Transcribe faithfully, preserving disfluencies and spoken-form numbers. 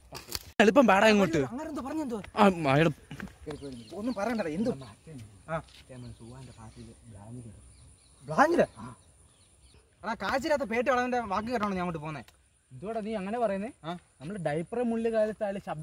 എളുപ്പം പാടാ ഇങ്ങോട്ട്. ഒന്നും പറയണ്ട. എന്ത് കാഴ്ചയില്ലാത്ത പേട്ട് വളവന്റെ വാക്ക് കേട്ടാണ് ഞാൻ അങ്ങോട്ട് പോന്നെ. ഇതോടെ നീ അങ്ങനെ പറയുന്നേ? നമ്മള് ഡൈപ്പർ മുള്ളിൽ കാലത്തായാലും ശബ്ദം